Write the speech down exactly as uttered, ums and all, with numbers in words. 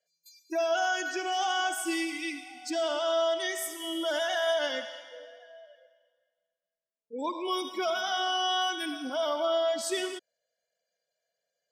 تاج راسي كان اسمك وبمكان الهوى شم